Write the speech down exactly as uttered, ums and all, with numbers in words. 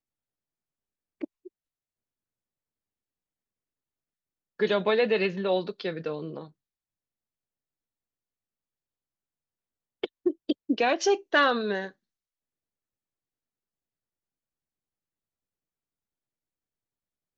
Globale de rezil olduk ya bir de onunla. Gerçekten mi?